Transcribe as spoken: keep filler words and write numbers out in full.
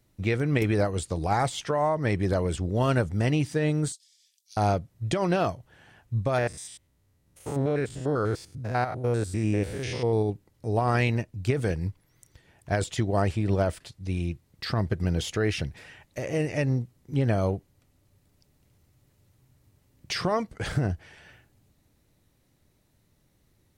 given. Maybe that was the last straw. Maybe that was one of many things. Uh, don't know. But for what it's worth, that was the official line given as to why he left the Trump administration. And, and you know, Trump...